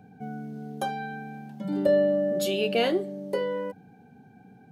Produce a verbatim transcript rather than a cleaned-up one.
G again,